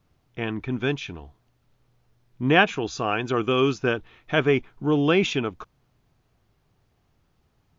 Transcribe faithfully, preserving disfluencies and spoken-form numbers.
and conventional. Natural signs are those that have a relation of